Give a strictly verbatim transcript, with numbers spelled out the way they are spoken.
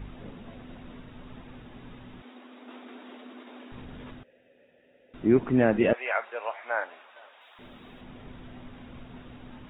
يكنى بأبي عبد الرحمن.